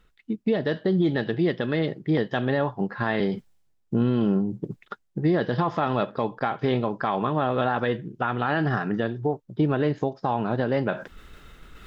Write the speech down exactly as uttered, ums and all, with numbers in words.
พี่พี่อาจจะได้ยินนะแต่พี่อาจจะไม่พี่อาจจะจำไม่ได้ว่าของใครอืมพี่อาจจะชอบฟังแบบเก่าๆเพลงเก่าๆมากกว่าเวลาไปตามร้านอาหารมันจะพวกที่มาเล่นโฟกซองเขาจะเล่นแบบ